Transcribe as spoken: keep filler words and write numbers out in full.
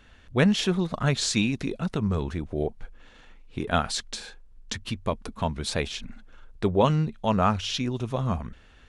"When shall I see the other Mouldiwarp?" he asked, to keep up the conversation. "The one on our shield of arm."